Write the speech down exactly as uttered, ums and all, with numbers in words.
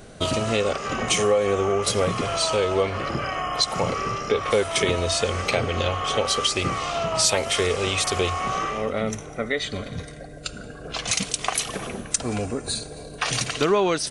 You can hear that drone of the water maker, so um, it's quite a bit of purgatory in this um, cabin now. It's not such the sanctuary it used to be. Or um, navigation light. Oh, more books. The rowers